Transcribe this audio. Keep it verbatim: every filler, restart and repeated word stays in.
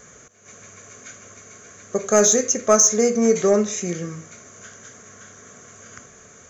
покажите последний дон фильм